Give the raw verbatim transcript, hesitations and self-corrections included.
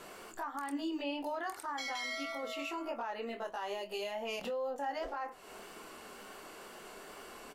कहानी में गोरख खानदान की कोशिशों के बारे में बताया गया है जो सारे बात